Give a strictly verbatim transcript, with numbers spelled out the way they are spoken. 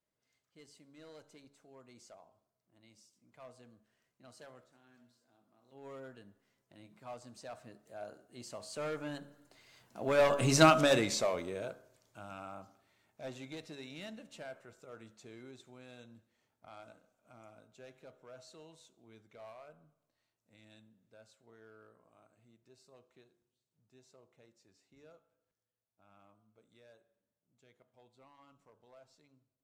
his humility toward Esau. And he's, he calls him, you know, several times, uh, my Lord, and, and he calls himself uh, Esau's servant. Well, he's not met Esau yet. Uh, as you get to the end of chapter thirty-two is when uh, uh, Jacob wrestles with God, and that's where uh, he dislocate, dislocates his hip, um, but yet Jacob holds on for a blessing